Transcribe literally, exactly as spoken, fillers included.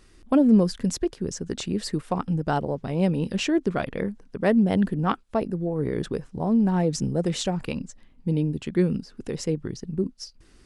One of the most conspicuous of the chiefs who fought in the Battle of Miami assured the writer that the red men could not fight the warriors with long knives and leather stockings, meaning the dragoons with their sabers and boots.